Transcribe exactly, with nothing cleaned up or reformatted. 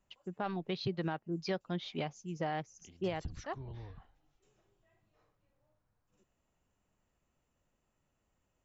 Je peux pas m'empêcher de m'applaudir quand je suis assise à assister à tout ça.